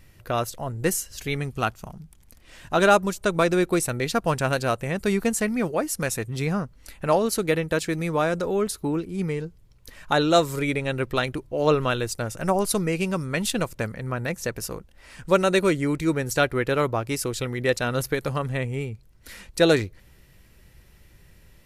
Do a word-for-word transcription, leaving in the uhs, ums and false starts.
Cast on this streaming platform. अगर आप मुझ तक बाय द वे कोई संदेशा पहुंचाना चाहते हैं तो you can send me a voice message, जी हाँ, and also get in touch with me via the old school email. I love reading and replying to all my listeners and also making a mention of them in my next episode. वरना देखो YouTube, Insta, Twitter और बाकी social media channels पे तो हम हैं ही। चलो जी,